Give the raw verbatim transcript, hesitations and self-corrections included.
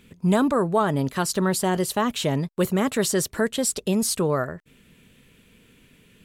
Number one in customer satisfaction with mattresses purchased in-store.